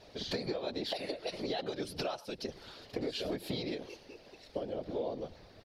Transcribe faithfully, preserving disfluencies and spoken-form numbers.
Ты говоришь, я говорю здравствуйте. Ты говоришь в эфире. Понятно, ладно.